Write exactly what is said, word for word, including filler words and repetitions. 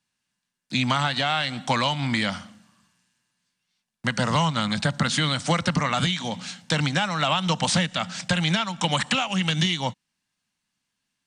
y más allá en Colombia. Me perdonan, esta expresión es fuerte, pero la digo. Terminaron lavando posetas, terminaron como esclavos y mendigos.